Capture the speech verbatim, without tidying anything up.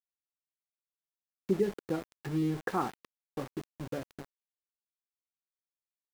He just got a new car for his birthday.